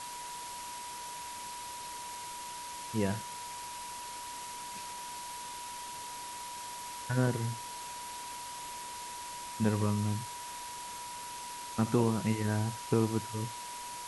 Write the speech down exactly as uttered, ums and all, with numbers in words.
Iya, bener, bener banget. Orang tua, iya, betul betul.